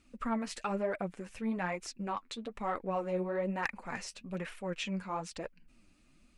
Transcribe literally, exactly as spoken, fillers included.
promised other of the three knights not to depart while they were in that quest, but if fortune caused it.